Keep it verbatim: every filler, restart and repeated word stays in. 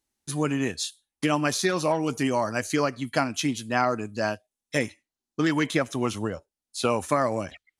is what it is. You know, my sales are what they are. And I feel like you've kind of changed the narrative that, hey, let me wake you up to what's real. So far away.